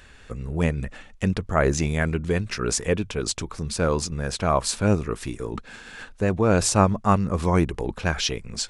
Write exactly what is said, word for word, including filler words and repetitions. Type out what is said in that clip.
When enterprising and adventurous editors took themselves and their staffs further afield, there were some unavoidable clashings.